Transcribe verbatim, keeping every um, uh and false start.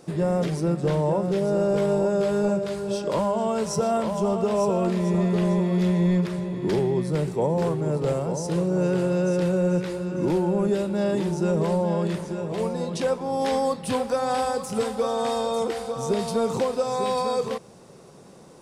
گرز داغه شاه سر جداییم روز خانه رسه روی نیزه های اونی که بود تو قتلگاه ذکر خدا